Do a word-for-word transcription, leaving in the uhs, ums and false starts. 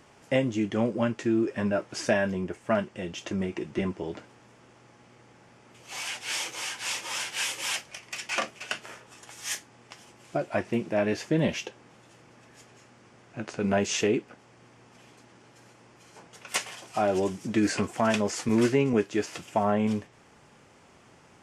And you don't want to end up sanding the front edge to make it dimpled. But I think that is finished. That's a nice shape. I will do some final smoothing with just a fine